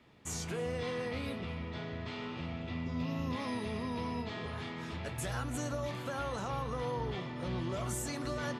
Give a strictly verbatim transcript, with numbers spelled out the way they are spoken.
Straight. Ooh. At times it all felt hollow, and love seemed like